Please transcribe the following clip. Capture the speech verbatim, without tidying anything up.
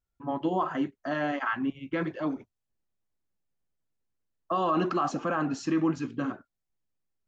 الموضوع هيبقى يعني جامد قوي. اه نطلع سفاري عند الثري بولز في دهب.